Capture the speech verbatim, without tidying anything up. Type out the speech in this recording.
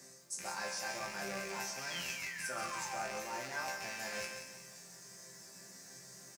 the eyeshadow on my lower lash line. So I'm just drawing a line out and then